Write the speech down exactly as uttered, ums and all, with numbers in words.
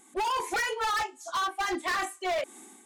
Wolf ring lights are fantastic!